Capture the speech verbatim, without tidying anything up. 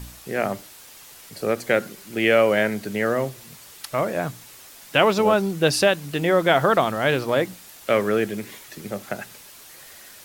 Yeah. So that's got Leo and De Niro. Oh, yeah. That was the one, the set De Niro got hurt on, right? His leg? Oh, really? Didn't, didn't know that.